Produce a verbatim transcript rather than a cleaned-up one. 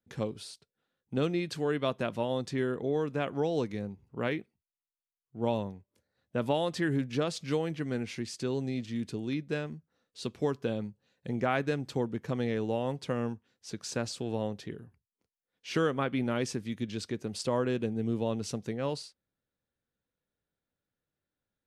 coast. No need to worry about that volunteer or that role again, right? Wrong. That volunteer who just joined your ministry still needs you to lead them, support them, and guide them toward becoming a long-term, successful volunteer. Sure, it might be nice if you could just get them started and then move on to something else.